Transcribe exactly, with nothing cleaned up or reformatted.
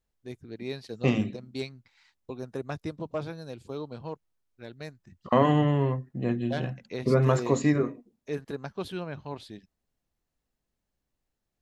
de experiencia, ¿no? Que Sí. estén bien, porque entre más tiempo pasan en el fuego, mejor, realmente. Oh, ya, ya, ¿Ya? ya. Duran más Este, cocido. entre más cocido, mejor, sí.